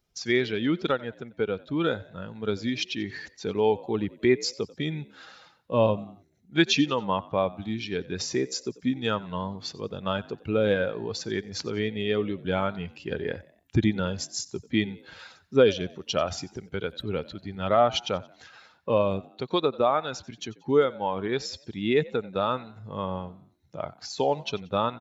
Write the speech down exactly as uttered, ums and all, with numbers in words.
sveže jutranje temperature, ne, v mraziščih celo okoli pet stopinj, um, večinoma pa bližje deset stopinjam, no, seveda najtopleje v osrednji Sloveniji je v Ljubljani, kjer je trinajst stopinj, zdaj že počasi temperatura tudi narašča. Uh, tako da danes pričakujemo res prijeten dan, uh, tak sončen dan.